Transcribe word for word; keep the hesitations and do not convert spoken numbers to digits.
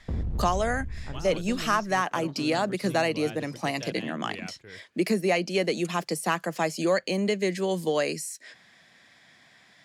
caller, wow. that you have that idea because that idea has been implanted in your mind. Because the idea that you have to sacrifice your individual voice